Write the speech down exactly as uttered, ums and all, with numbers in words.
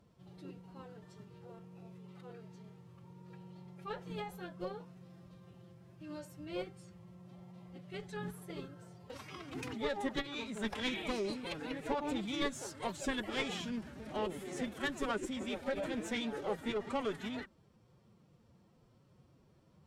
to ecology or of ecology. Forty years ago, he was made the patron saint. Yeah, today is a great day. forty years of celebration of Saint Francis of Assisi, patron saint of the ecology.